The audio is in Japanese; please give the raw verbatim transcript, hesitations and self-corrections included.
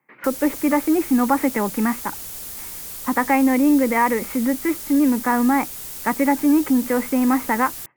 そっと引き出しに忍ばせておきました。戦いのリングである手術室に向かう前、ガチガチに緊張していましたが、